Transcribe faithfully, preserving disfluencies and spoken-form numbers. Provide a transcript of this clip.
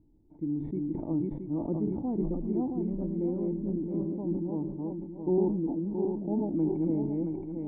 det musik, og, og det tror jeg, det er derfor, vi netop laver sådan en form for åben rum, man kan